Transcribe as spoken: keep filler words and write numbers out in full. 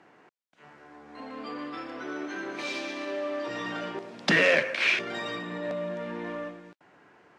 Dick.